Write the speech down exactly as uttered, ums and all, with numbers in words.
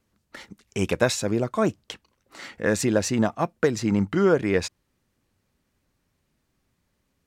Eikä tässä vielä kaikki, sillä siinä appelsiinin pyöriessä